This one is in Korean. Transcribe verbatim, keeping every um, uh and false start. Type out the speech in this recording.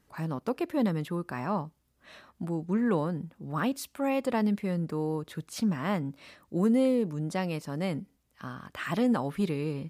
과연 어떻게 표현하면 좋을까요? 뭐 물론 widespread라는 표현도 좋지만 오늘 문장에서는 아, 다른 어휘를